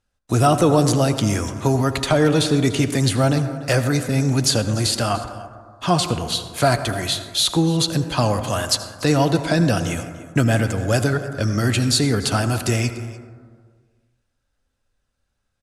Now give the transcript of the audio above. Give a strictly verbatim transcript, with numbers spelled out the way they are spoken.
Without the ones like you, who work tirelessly to keep things running, everything would suddenly stop. Hospitals, factories, schools, and power plants, they all depend on you, no matter the weather, emergency, or time of day.